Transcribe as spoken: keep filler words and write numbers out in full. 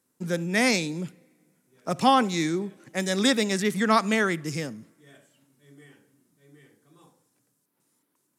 the name upon you and then living as if you're not married to him. Yes. Amen. Amen. Come on.